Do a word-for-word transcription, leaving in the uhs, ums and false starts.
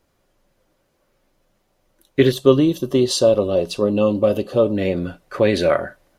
It is believed that these satellites were known by the code name Quasar.